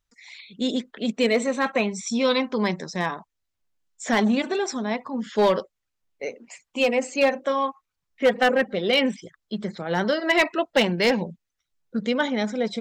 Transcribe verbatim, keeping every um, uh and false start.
y, y, y tienes esa tensión en tu mente, o sea, salir de la zona de confort eh, tiene cierto, cierta repelencia. Y te estoy hablando de un ejemplo pendejo. ¿Tú te imaginas el hecho